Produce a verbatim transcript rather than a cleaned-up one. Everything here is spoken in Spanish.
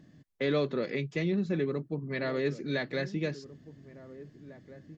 El otro, ¿en qué año se celebró por primera vez la clásica